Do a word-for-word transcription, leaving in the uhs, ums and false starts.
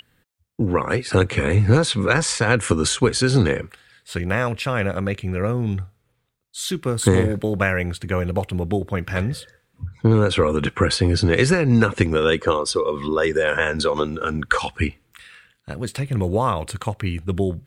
Right, okay. That's, that's sad for the Swiss, isn't it? So now China are making their own super small yeah. ball bearings to go in the bottom of ballpoint pens. Well, that's rather depressing, isn't it? Is there nothing that they can't sort of lay their hands on and, and copy? Uh, it's taken them a while to copy the ball